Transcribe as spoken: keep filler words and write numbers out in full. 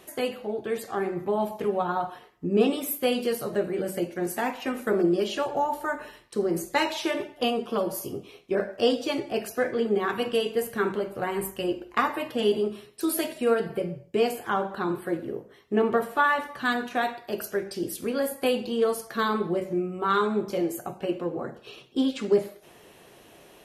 Stakeholders are involved throughout many stages of the real estate transaction, from initial offer to inspection and closing. Your agent expertly navigates this complex landscape, advocating to secure the best outcome for you. Number five, contract expertise. Real estate deals come with mountains of paperwork, each with